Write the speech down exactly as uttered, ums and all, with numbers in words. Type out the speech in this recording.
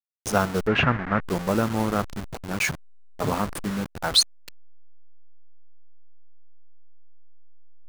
زن داداش هم اومد دنبالم و رفتیم خونه‌شون و با هم فیلم ترس